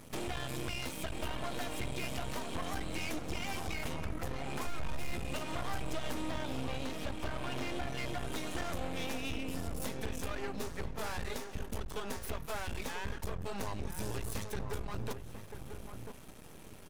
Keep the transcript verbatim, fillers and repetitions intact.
Move your body, entre nous ça varie. Réponds-moi Mouzouri si je te demande